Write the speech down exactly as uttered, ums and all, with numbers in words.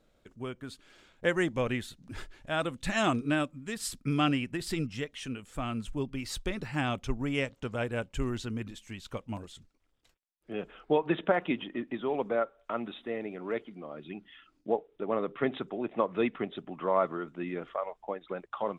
workers, everybody's out of town. Now, this money, this injection of funds will be spent how to reactivate our tourism industry, Scott Morrison? Yeah, well, this package is all about understanding and recognising what one of the principal, if not the principal driver of the uh, Far North Queensland economy